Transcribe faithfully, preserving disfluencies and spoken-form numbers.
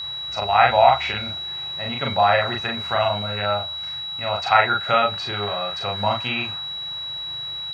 It's a live auction, and you can buy everything from a, uh, you know, a tiger cub to a, to a monkey.